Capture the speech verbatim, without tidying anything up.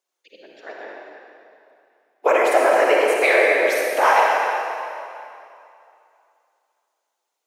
even further. What are some of the biggest barriers that